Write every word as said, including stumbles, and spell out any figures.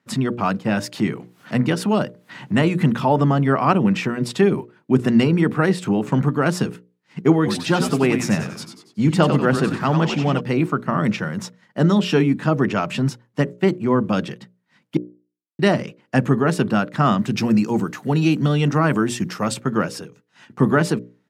It's in your podcast queue. And guess what? Now you can call them on your auto insurance too with the Name Your Price tool from Progressive. It works just, just the way it sounds. You tell Progressive how much you want to pay for car insurance, and they'll show you coverage options that fit your budget. Get today at Progressive dot com to join the over twenty-eight million drivers who trust Progressive. Progressive